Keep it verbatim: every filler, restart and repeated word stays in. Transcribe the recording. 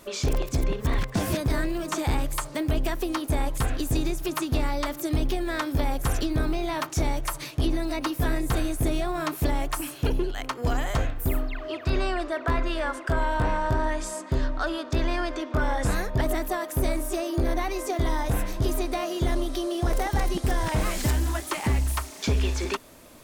We should get to the max. If you're done with your ex, then break off any text. You see this pretty girl left to make a man vex. You know me love checks. You don't got the fans, so you say you want flex. Like what? You dealing with the body, of course. Or you dealing with the boss. Huh? Better talk sense, yeah, you know that is your loss. He said that he love me, give me whatever the cost. If you're done with your ex, check it to the